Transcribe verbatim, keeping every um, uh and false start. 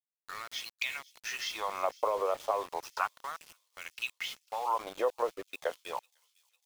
La cinquena posició en la prova de salt d'obstacles per equips fou la millor classificació.